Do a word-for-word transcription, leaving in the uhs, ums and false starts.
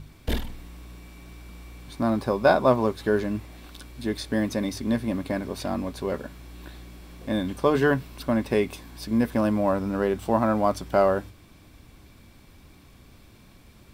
It's not until that level of excursion that you experience any significant mechanical sound whatsoever. In an enclosure, it's going to take significantly more than the rated four hundred watts of power